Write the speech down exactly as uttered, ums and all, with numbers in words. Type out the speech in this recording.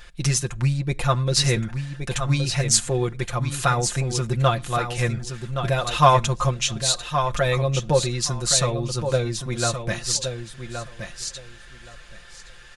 It is that we become as him, that we, become that we as henceforward him, become we foul things of the night like him, night without like heart him, or conscience, heart preying or conscience, on the bodies and the souls of those we love best.